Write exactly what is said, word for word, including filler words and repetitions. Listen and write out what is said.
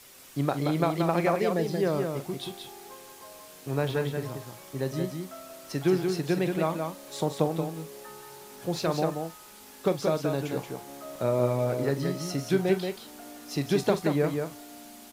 Il m'a regardé, il m'a dit, euh, écoute, on n'a jamais fait ça. Il a dit, ces deux, ces deux mecs-là s'entendent foncièrement comme ça de nature. Euh, il a dit, ces deux mecs, ces deux star players,